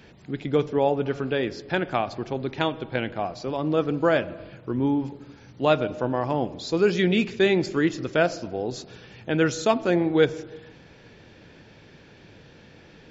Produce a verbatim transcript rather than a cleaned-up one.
We could go through all the different days. Pentecost, we're told to count to Pentecost. So unleavened bread, remove leaven from our homes. So there's unique things for each of the festivals. And there's something with